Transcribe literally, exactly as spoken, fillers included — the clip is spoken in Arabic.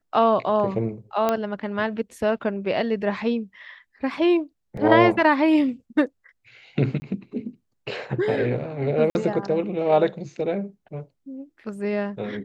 اه اه فكان اه لما كان معاه البت سارة كان بيقلد رحيم. رحيم، انا عايزة اه. رحيم. ايوه، انا بس كنت فظيعة. اقول له وعليكم السلام. فظيعة.